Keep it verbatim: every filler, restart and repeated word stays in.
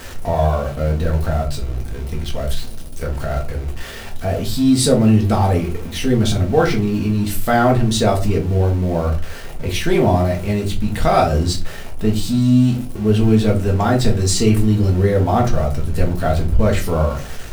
are uh, Democrats, and I think his wife's Democrat, and uh, he's someone who's not a extremist on abortion, he, and he's found himself to get more and more extreme on it, and it's because that he was always of the mindset, the safe, legal, and rare mantra that the Democrats had pushed for